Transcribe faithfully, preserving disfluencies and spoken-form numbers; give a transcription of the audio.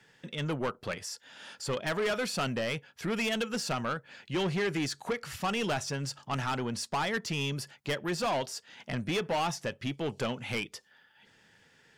in the workplace. So every other Sunday through the end of the summer, you'll hear these quick, funny lessons on how to inspire teams, get results, and be a boss that people don't hate.